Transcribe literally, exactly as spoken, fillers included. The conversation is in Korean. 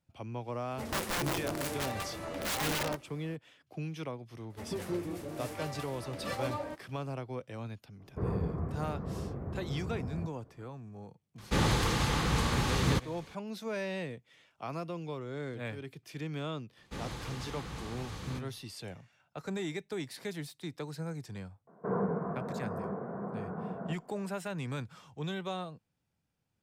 밥 먹어라 공주야 일어나야지. 그러다 종일 공주라고 부르고 계세요. 낯간지러워서 제발 그만하라고 애원했답니다. 네, 다, 다 이유가 있는 것 같아요. 뭐 이게 또 평소에 안 하던 거를 네. 또 이렇게 들으면 낯간지럽고 음. 그럴 수 있어요. 아 근데 이게 또 익숙해질 수도 있다고 생각이 드네요. 나쁘지 않네요. 네. 육공사사님은 오늘 방